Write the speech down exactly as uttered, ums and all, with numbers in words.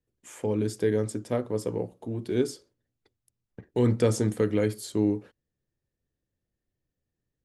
voll ist der ganze Tag, was aber auch gut ist. Und das im Vergleich zu